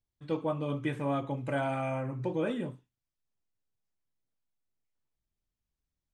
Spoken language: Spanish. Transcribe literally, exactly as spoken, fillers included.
cuando empiezo a comprar un poco de ello.